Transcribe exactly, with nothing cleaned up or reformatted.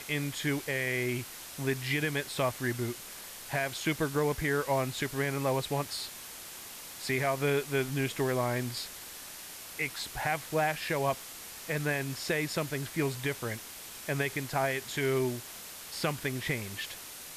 into a legitimate soft reboot. Have Supergirl appear on Superman and Lois once. See how the, the new storylines... have Flash show up and then say something feels different, and they can tie it to something changed.